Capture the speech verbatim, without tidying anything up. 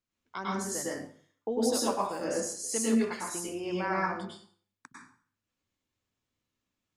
Anderson also offers simulcasting year-round.